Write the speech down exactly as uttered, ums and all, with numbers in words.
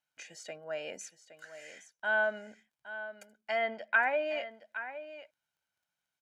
interesting ways. Interesting ways. Um, um, and I and I